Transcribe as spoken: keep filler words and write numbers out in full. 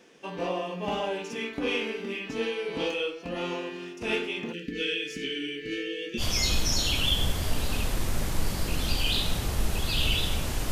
The mighty queen to her throne, taking her place to rule the